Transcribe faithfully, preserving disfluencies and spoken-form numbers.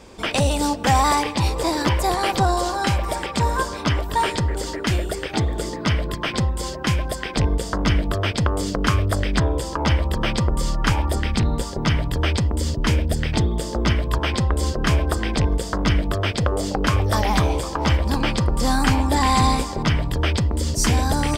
Ain't nobody